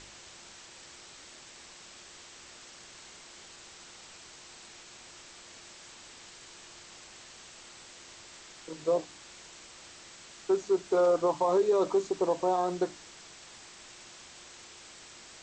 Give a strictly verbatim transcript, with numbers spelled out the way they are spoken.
بالظبط. قصة الرفاهية قصة الرفاهية عندك